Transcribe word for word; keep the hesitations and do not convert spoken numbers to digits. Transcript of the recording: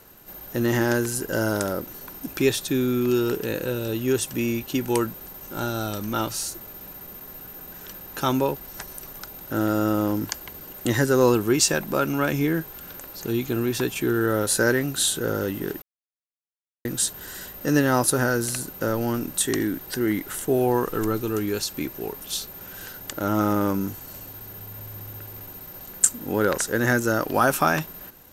and it has uh, P S two uh, U S B keyboard uh, mouse combo. Um, it has a little reset button right here, so you can reset your uh, settings, uh, your settings. And then it also has uh, one, two, three, four regular U S B ports. Um, what else? And it has a Wi-Fi.